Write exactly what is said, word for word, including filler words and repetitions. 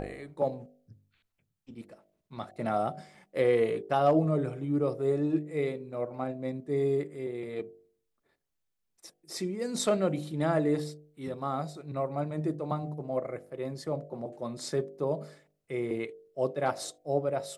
eh, con política, más que nada. Eh, cada uno de los libros de él eh, normalmente, eh, si bien son originales y demás, normalmente toman como referencia o como concepto eh, otras obras